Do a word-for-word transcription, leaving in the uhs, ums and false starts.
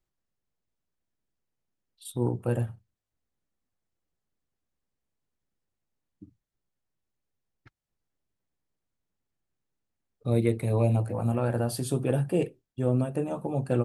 Súper. Oye, qué bueno, qué bueno. La verdad, si supieras que yo no he tenido como que